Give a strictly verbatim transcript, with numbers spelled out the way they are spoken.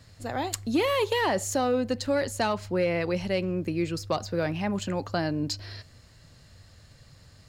Is that right? Yeah, yeah. So the tour itself, we're, we're hitting the usual spots. We're going Hamilton, Auckland,